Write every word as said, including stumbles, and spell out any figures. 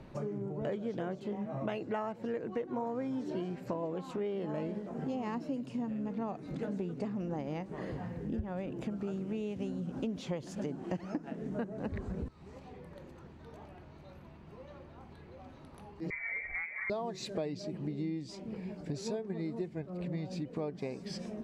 Uh, you know, to make life a little bit more easy for us, really. Yeah, I think um, a lot can be done there. You know, it can be really interesting. Large space that can be used for so many different community projects.